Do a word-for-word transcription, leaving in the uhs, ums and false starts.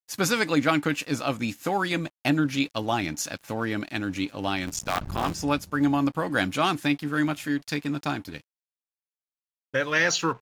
Specifically, John Kutch is of the Thorium Energy Alliance at thorium energy alliance dot com. So let's bring him on the program. John, thank you very much for taking the time today. That last